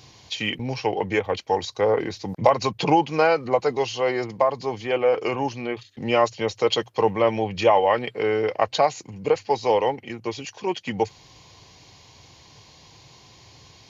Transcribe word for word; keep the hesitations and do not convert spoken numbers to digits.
Ci muszą objechać Polskę. Jest to bardzo trudne, dlatego że jest bardzo wiele różnych miast, miasteczek, problemów, działań, a czas wbrew pozorom jest dosyć krótki, bo